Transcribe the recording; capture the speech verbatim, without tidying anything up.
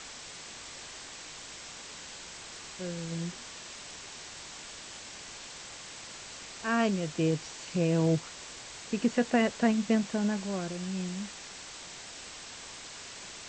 Hã. Ai, meu Deus do céu. Que que você tá tá inventando agora, menina?